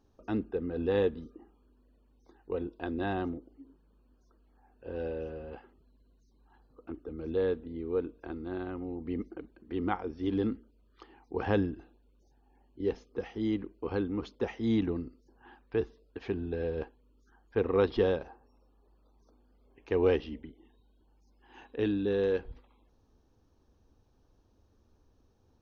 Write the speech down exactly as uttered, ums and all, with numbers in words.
أنت ملاذي والأنام آه أنت ملاذي والأنام بمعزل، وهل يستحيل وهل مستحيل في في في الرجاء كواجبي.